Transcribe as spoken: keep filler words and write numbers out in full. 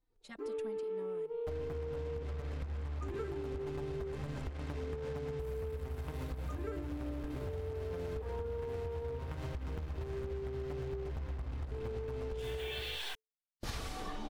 Chapter twenty-nine.